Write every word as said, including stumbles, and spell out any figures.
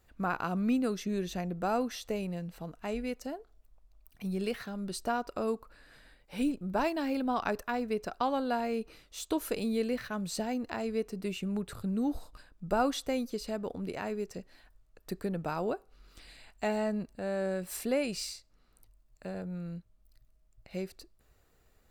Maar aminozuren zijn de bouwstenen van eiwitten. En je lichaam bestaat ook heel, bijna helemaal uit eiwitten. Allerlei stoffen in je lichaam zijn eiwitten. Dus je moet genoeg bouwsteentjes hebben om die eiwitten te kunnen bouwen. En uh, vlees um, heeft